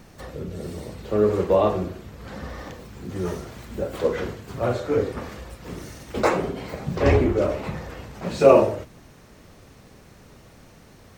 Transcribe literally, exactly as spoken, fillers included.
And then I'll turn it over to Bob and do that portion. That's good. Thank you, Bill. So,